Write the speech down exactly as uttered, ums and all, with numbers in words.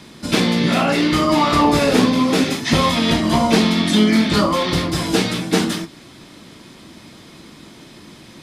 I know I will be coming home to you, darling.